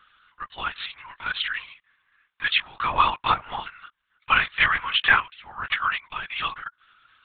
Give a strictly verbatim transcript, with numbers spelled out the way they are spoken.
replied Signor Pastrini, that you will go out by one, but I very much doubt you are returning by the other.